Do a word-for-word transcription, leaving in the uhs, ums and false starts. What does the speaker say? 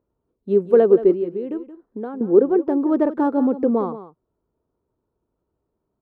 இவ்வளவு பெரிய வீடும் நான் ஒருவன் தங்குவதற்காக மட்டுமா?